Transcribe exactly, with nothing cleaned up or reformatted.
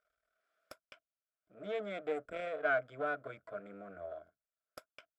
Niĩ nyendete rangi wa ngoikoni mũno.